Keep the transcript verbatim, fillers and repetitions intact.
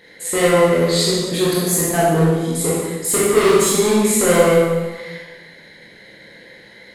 C'est, je, je trouve ces tables magnifiques. C'est, c'est poétique, c'est,